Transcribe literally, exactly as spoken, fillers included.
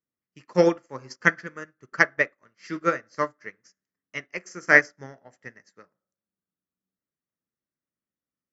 He called for his countrymen to cut back on sugar and soft drinks and exercise more often as well.